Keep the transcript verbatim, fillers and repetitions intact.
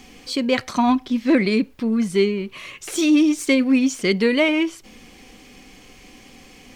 Monsieur Bertrand qui veut l'épouser. Si c'est oui, c'est de l'esprit.